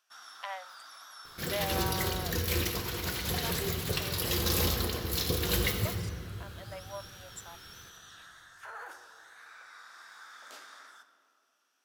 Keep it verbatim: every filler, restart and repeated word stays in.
and there are um, and they want the inside.